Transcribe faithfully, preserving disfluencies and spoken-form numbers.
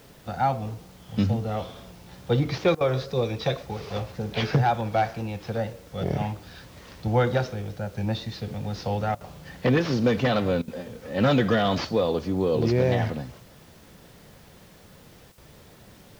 an album mm-hmm. sold out. But you can still go to the stores and check for it, though, because they should have them back in here today. But yeah. um, the word yesterday was that the initial shipment was sold out. And this has been kind of an, an underground swell, if you will, that's yeah. been happening.